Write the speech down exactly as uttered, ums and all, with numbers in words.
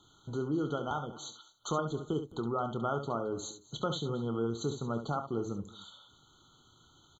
the real dynamics, trying to fit the random outliers, especially when you have a system like capitalism.